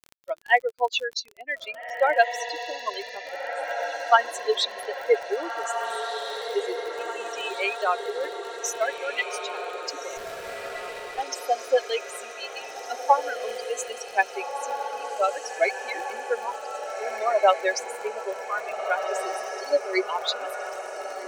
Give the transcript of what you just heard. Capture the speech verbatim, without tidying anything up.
From agriculture to energy, startups to family companies. Find solutions that fit your business. Visit P E D A dot org to start your next chapter today. And Sunset Lake C B D, a farmer-owned business crafting C B D products right here in Vermont. Learn more about their sustainable farming practices and delivery options